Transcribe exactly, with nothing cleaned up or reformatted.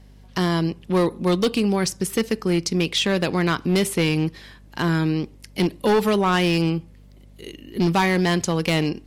um, we're we're looking more specifically to make sure that we're not missing um, an overlying environmental, again,